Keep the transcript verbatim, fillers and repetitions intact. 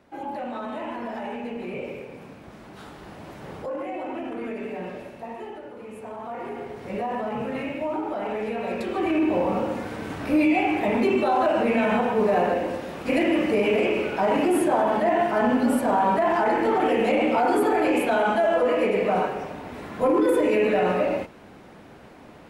கூட்டமான அந்த ஐந்து பேர் ஒன்றே ஒன்று முடிவெடுக்கிறாங்க. தக்கக்கூடிய சாப்பாடு எல்லா வரிகளையும் போகணும், வரி வழியாக வயிற்றுக்குள்ளேயும் போகணும், கீழே கண்டிப்பாக வீணாக கூடாது. இதற்கு தேவை அறிவு சார்ந்த, அன்பு சார்ந்த, அடுத்தவர்களே அனுசரணை சார்ந்த ஒரு எதிர்பார்ப்பு. ஒன்று செய்யக்கூடாது.